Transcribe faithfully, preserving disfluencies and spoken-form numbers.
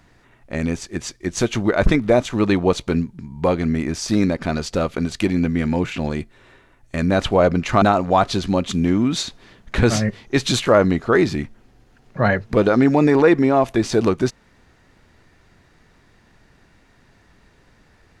And it's it's it's such a weird. I think that's really what's been bugging me, is seeing that kind of stuff, and it's getting to me emotionally. And that's why I've been trying not to watch as much news, because right. it's just driving me crazy. Right. But I mean, when they laid me off, they said, "Look, this."